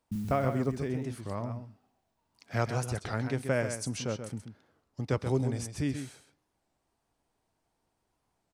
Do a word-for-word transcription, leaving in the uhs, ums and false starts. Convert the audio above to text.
Da erwiderte ihn die Frau: Herr, du hast ja kein Gefäß zum Schöpfen, und der Brunnen ist tief.